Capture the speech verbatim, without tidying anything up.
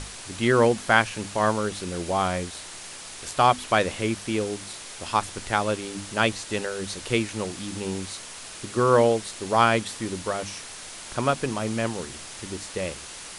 The dear old-fashioned farmers and their wives, the stops by the hayfields, the hospitality, nice dinners, occasional evenings, the girls, the rides through the brush, come up in my memory to this day.